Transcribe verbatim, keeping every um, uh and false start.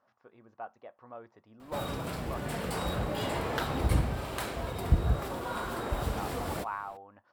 he was about to get promoted. He lost. Clown.